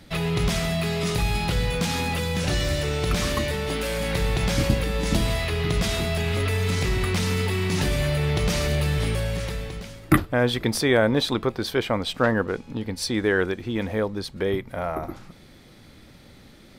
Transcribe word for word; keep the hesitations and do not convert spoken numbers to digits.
As you can see, I initially put this fish on the stringer, but you can see there that he inhaled this bait uh,